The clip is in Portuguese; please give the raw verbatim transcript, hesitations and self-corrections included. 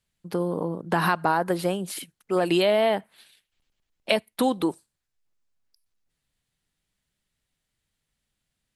do, da rabada, gente. Aquilo ali é, é tudo.